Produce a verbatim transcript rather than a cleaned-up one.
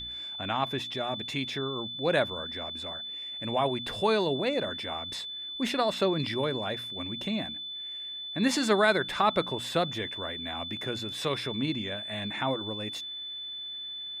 an office job, a teacher, or whatever our jobs are. And while we toil away at our jobs, we should also enjoy life when we can. And this is a rather topical subject right now because of social media and how it relates